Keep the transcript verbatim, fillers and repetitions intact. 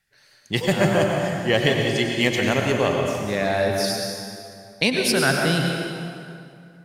Yeah, Uh, yeah. Is the answer none of the above? Yeah, it's Anderson, I think